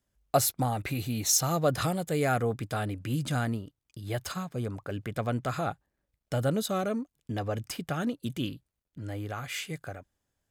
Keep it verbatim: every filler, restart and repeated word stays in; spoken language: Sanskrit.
अस्माभिः सावधानतया रोपितानि बीजानि यथा वयं कल्पितवन्तः तदनुसारं न वर्धितानि इति नैराश्यकरम्।